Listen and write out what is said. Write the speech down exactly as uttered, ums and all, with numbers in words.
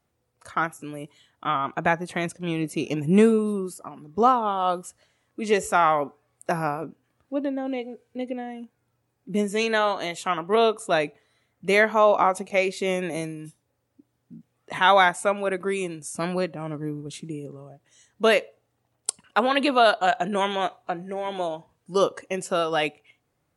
constantly um, about the trans community in the news, on the blogs. We just saw, uh, what the no nigga, nigga name? Benzino and Shauna Brooks, like their whole altercation, and how I somewhat agree and somewhat don't agree with what she did, Lord. But I want to give a, a, a normal a normal look into like